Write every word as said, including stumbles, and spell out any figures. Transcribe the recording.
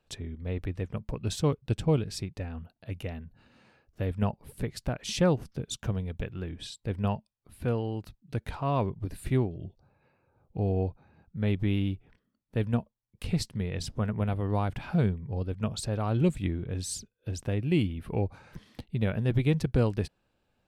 to. Maybe they've not put the, so the toilet seat down again. They've not fixed that shelf that's coming a bit loose. They've not filled the car up with fuel. Or maybe they've not kissed me as when when I've arrived home, or they've not said I love you as as they leave, or you know, and they begin to build this